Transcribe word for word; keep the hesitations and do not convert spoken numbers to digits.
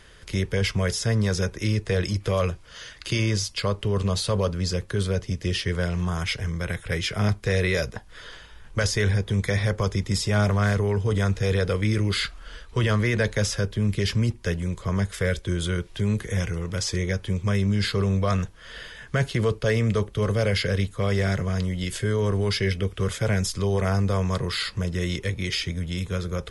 képes majd szennyezett étel, ital, kéz, csatorna, szabad vizek közvetítésével más emberekre is átterjed. Beszélhetünk-e hepatitis járványról, hogyan terjed a vírus, hogyan védekezhetünk és mit tegyünk, ha megfertőződtünk, erről beszélgetünk mai műsorunkban. Meghívottaim dr. Veres Erika, járványügyi főorvos, és dr. Ferenc Lóránd, a Maros megyei egészségügyi igazgató